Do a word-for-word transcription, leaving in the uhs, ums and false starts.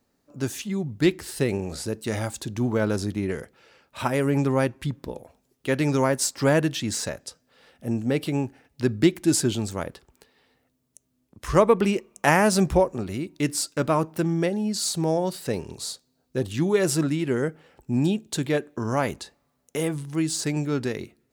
the few big things that you have to do well as a leader, hiring the right people, getting the right strategy set, and making the big decisions right. Probably as importantly, it's about the many small things that you as a leader need to get right every single day.